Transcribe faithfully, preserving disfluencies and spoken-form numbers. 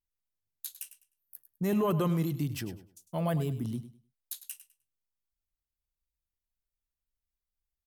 N'elu ọdọ mmiri dị jụụ, ọnwa na-ebili.